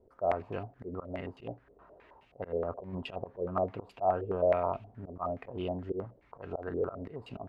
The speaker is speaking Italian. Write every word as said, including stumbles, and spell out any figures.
stage di due mesi e ho cominciato poi un altro stage nella banca I N G, quella degli olandesi, non